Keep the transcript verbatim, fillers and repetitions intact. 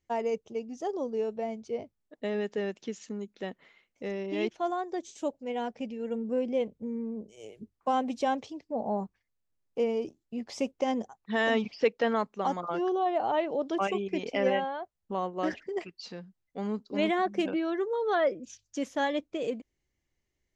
Aletle güzel oluyor bence. Evet, evet, kesinlikle. Ee, ya- Şeyi falan da çok merak ediyorum. Böyle hmm, e, bungee jumping mi o? E, yüksekten he, yüksekten atlamak. atlıyorlar ya. Ay o da çok Ay, kötü evet, ya. vallahi çok kötü. Onu Merak unutulmuyor. ediyorum ama cesaret de